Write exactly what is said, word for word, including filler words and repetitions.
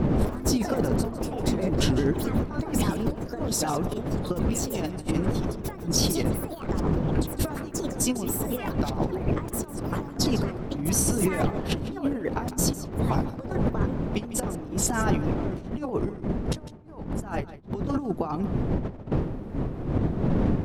即刻的宗主全职小于和小于和边缘群体且经历到即可于四月二十一日安息还并在弥撒于六日周六在博多禄广